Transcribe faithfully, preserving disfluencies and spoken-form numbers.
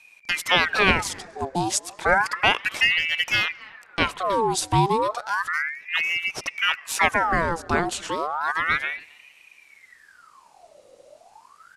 East East proved back. Afternoon was fading into evening. Several miles downstream of the river.